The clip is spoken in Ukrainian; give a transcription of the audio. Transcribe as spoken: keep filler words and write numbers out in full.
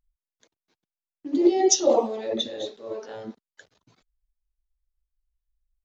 Для чого речеш, Богдан?